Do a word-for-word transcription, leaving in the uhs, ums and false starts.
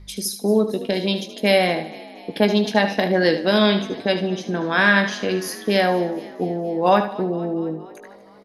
Te escuta, o que a gente quer, o que a gente acha relevante, o que a gente não acha, isso que é o o ó o